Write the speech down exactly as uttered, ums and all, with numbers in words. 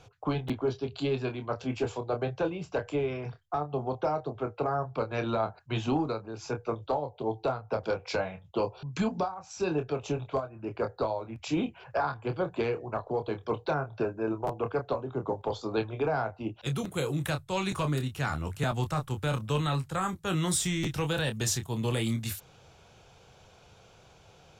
quindi queste chiese di matrice fondamentalista che hanno votato per Trump nella misura del settantotto ottanta per cento. Più basse le percentuali dei cattolici, anche perché una quota importante del mondo cattolico è composta da immigrati. E dunque un cattolico americano che ha votato per Donald Trump non si troverebbe, secondo lei, in difficoltà?